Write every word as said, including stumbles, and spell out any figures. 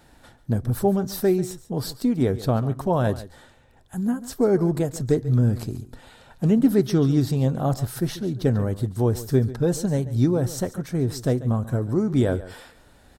No performance fees or studio time required. And that's where it all gets a bit murky. An individual using an artificially generated voice to impersonate U S Secretary of State Marco Rubio